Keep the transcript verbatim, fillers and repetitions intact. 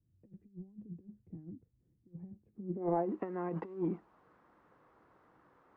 If you want a discount, you'll have to provide an I D.